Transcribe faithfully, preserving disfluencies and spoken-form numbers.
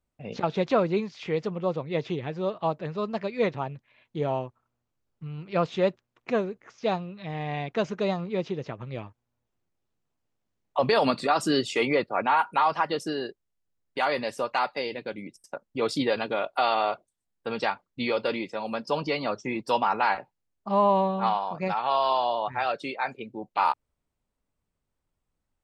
小学就已经学这么多种乐器，还是说哦，等于说那个乐团有，嗯，有学各像呃各式各样乐器的小朋友？哦，没有，我们主要是弦乐团，然后然后他就是表演的时候搭配那个旅程游戏的那个呃怎么讲旅游的旅程，我们中间有去走马濑哦，哦 ，OK， 然后还有去安平古堡。